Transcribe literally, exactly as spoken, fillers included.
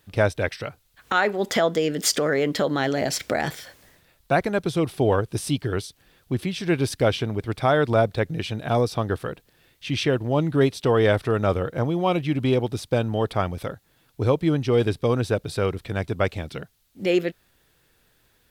Cast Extra. I will tell David's story until my last breath. Back in episode four, The Seekers, we featured a discussion with retired lab technician Alice Hungerford. She shared one great story after another, and we wanted you to be able to spend more time with her. We hope you enjoy this bonus episode of Connected by Cancer. David.